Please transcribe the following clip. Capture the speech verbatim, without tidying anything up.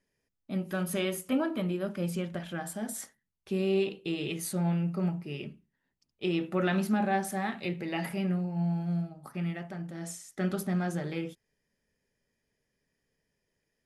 Entonces, tengo entendido que hay ciertas razas que eh, son como que eh, por la misma raza el pelaje no genera tantas, tantos temas de alergia.